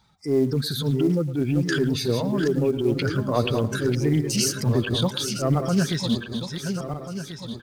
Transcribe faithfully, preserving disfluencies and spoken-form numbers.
Et donc, ce sont deux modes de vie très différents. Le mode classe préparatoire très élitiste, en quelque sorte. Alors, ma première question.